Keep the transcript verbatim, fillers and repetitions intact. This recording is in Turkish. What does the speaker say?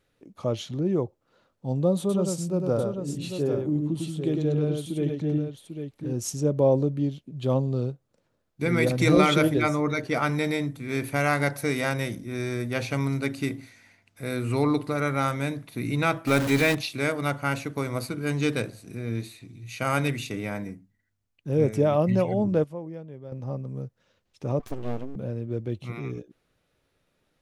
karşılığı yok. Ondan sonrasında da işte uykusuz geceler sürekli e, size bağlı bir canlı, e, Değil mi? İlk yani her yıllarda şeyle. filan oradaki annenin e, feragatı yani e, yaşamındaki e, zorluklara rağmen t- inatla, dirençle ona karşı koyması bence de e, şahane bir şey yani. Evet E, ya, anne tecrübe. on defa uyanıyor, ben hanımı işte hatırlıyorum yani, bebek Hmm. e,